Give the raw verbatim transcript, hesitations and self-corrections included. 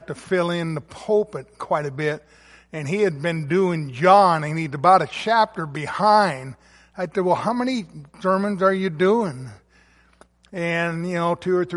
to fill in the pulpit quite a bit. And he had been doing John, and he's about a chapter behind. I said, well, how many sermons are you doing? And, you know, two or three